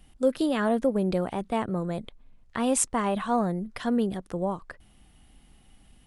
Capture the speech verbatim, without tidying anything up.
Looking out of the window at that moment, I espied Holland coming up the walk.